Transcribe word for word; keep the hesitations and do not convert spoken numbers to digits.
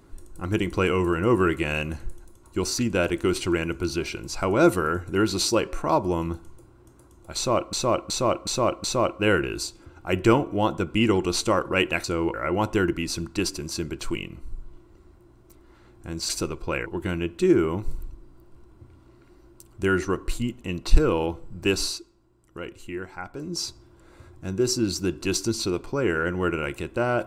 I'm hitting play over and over again, you'll see that it goes to random positions. However, there is a slight problem. I saw it, saw it, saw it, saw it, saw it, there it is. I don't want the beetle to start right next, so I want there to be some distance in between. And so the player, we're going to do, there's repeat until this right here happens. And this is the distance to the player. And where did I get that?